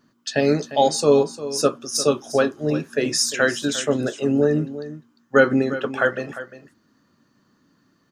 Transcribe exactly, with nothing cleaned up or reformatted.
Tang also subsequently faced charges from the Inland Revenue Department.